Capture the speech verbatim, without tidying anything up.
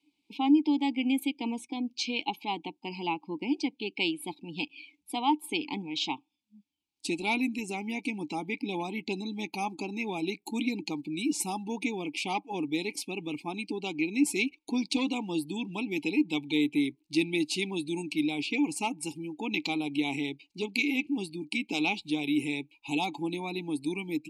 तूफानी तोदा गिरने से कम से कम छह अफराद दबकर हलाक हो गए जबकि कई जख्मी हैं। सवात से अनवर शाह। चित्राल इंतजामिया के मुताबिक लवारी टनल में काम करने वाली कुरियन कंपनी सांबो के वर्कशॉप और बैरिक्स पर बर्फानी तोदा गिरने से कुल चौदह मजदूर मलबे तले दब गए थे, जिनमें छह मजदूरों की लाशें और सात जख्मियों को निकाला गया है, जबकि एक मजदूर की तलाश जारी है। हलाक होने वाले मजदूरों में